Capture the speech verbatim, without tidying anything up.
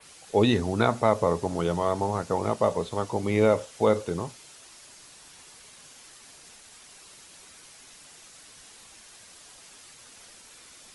Oye, es una papa, como llamábamos acá, una papa, es una comida fuerte, ¿no?